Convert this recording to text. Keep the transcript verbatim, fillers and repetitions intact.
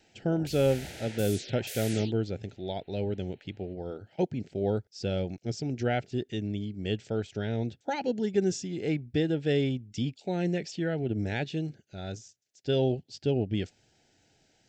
In terms of, of those touchdown numbers, I think a lot lower than what people were hoping for. So if someone drafted in the mid-first round, probably going to see a bit of a decline next year, I would imagine. Uh, still, still will be a